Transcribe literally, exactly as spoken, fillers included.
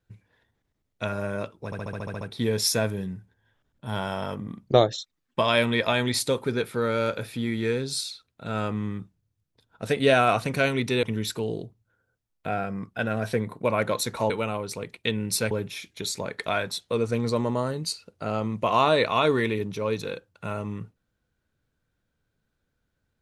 uh like like, like, like year seven. Um, Nice. but I only I only stuck with it for a, a few years. Um, I think yeah, I think I only did it in secondary school. Um, and then I think when I got to college, when I was like in college, just like I had other things on my mind. Um, but I I really enjoyed it. Um,